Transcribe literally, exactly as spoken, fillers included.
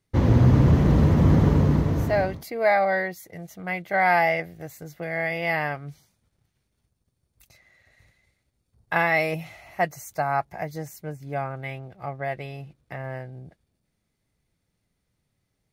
So two hours into my drive, this is where I am. I had to stop. I just was yawning already, and